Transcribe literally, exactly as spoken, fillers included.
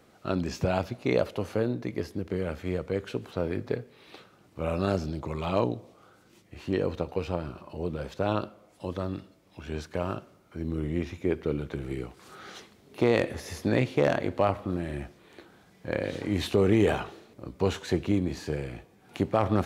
αντιστράφηκε. Αυτό φαίνεται και στην επιγραφή απ' έξω που θα δείτε. Βρανάς Νικολάου, χίλια οκτακόσια ογδόντα επτά, όταν ουσιαστικά δημιουργήθηκε το ελαιοτριβείο. Και στη συνέχεια υπάρχουν ε, η ιστορία, πώς ξεκίνησε, και υπάρχουν